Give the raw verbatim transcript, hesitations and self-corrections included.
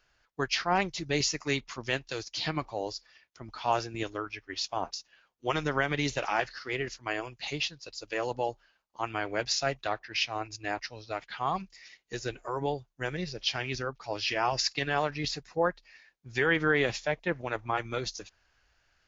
we're trying to basically prevent those chemicals from causing the allergic response. One of the remedies that I've created for my own patients that's available on my website, D R Sean's Naturals dot com, is an herbal remedy. It's a Chinese herb called Xiao Skin Allergy Support. Very, very effective. One of my most